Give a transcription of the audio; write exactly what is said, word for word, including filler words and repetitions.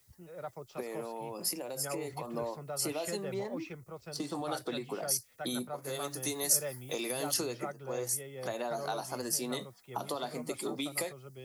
Rafał Trzaskowski. Pero sí, la verdad es que cuando si lo hacen bien, sí son buenas películas. Y porque obviamente tienes el gancho de que te puedes traer a, a las salas de cine a toda la gente que ubica